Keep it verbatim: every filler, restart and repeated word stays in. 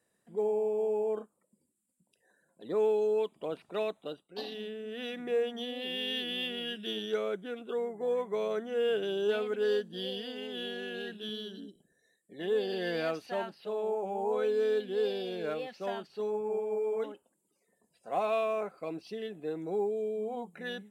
гор. Лютость, кротость применили, один другого не вредили. Лев самсой, лев самсой, страхом сильным укрепили.